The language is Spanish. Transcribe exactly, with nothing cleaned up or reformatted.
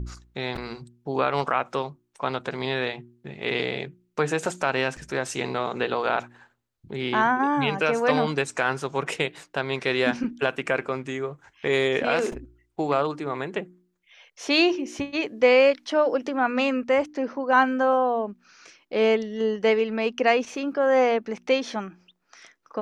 em, jugar un rato cuando termine de, de, pues estas tareas que estoy haciendo del hogar y Ah, qué mientras tomo un bueno. descanso porque también quería platicar contigo. Eh, Sí, ¿has jugado últimamente? sí, sí. De hecho, últimamente estoy jugando el Devil May Cry cinco de PlayStation.